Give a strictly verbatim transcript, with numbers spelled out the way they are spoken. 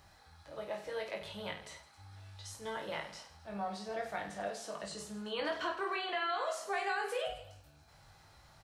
that like I feel like I can't. Just not yet. My mom's just at her friend's house, so it's just me and the pupperinos, right, Ozzy?